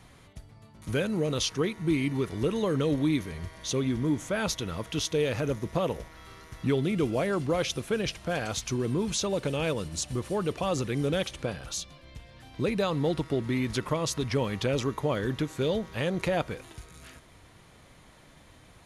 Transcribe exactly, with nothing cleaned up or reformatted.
Then run a straight bead with little or no weaving so you move fast enough to stay ahead of the puddle. You'll need to wire brush the finished pass to remove silicone islands before depositing the next pass. Lay down multiple beads across the joint as required to fill and cap it.